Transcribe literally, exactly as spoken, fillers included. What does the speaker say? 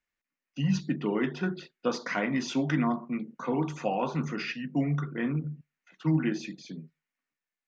Dies bedeutet, dass keine sogenannten Code-Phasenverschiebungen zulässig sind.